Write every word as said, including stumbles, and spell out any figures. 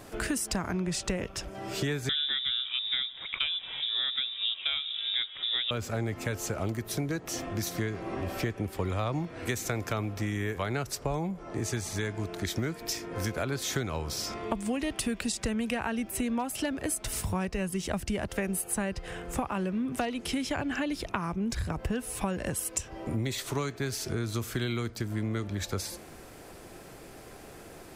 Küster angestellt. Hier ist eine Kerze angezündet, bis wir den vierten voll haben. Gestern kam die Weihnachtsbaum, ist es sehr gut geschmückt, sieht alles schön aus. Obwohl der türkischstämmige Ali C. Moslem ist, freut er sich auf die Adventszeit. Vor allem, weil die Kirche an Heiligabend rappelvoll ist. Mich freut es, so viele Leute wie möglich, dass